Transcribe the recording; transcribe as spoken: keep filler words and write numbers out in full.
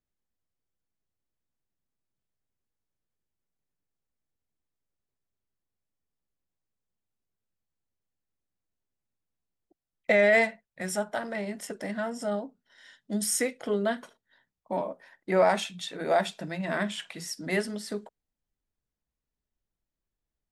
É, exatamente, você tem razão. Um ciclo, né? Co- Eu acho, eu acho também acho que mesmo se o